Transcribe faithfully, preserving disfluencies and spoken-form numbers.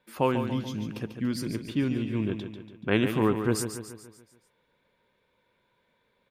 Foreign Legion kept using a pioneer unit, mainly for reprisals.